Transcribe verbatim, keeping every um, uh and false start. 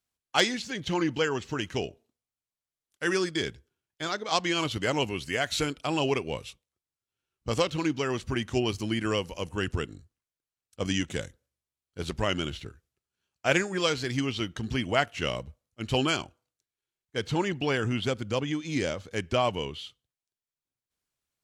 I used to think Tony Blair was pretty cool. I really did. And I'll be honest with you, I don't know if it was the accent. I don't know what it was. But I thought Tony Blair was pretty cool as the leader of, of Great Britain, of the U K, as the prime minister. I didn't realize that he was a complete whack job until now. Got Tony Blair, who's at the W E F at Davos,